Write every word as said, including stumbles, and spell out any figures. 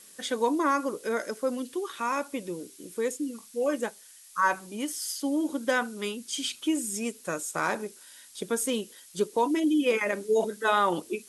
Chegou magro, eu eu foi muito rápido, foi, assim, uma coisa absurdamente esquisita, sabe. Tipo assim, de como ele era gordão e